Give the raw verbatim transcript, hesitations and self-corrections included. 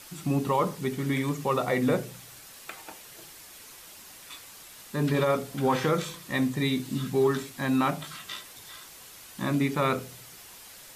smooth rod which will be used for the idler. Then there are washers, M three bolts and nuts, and these are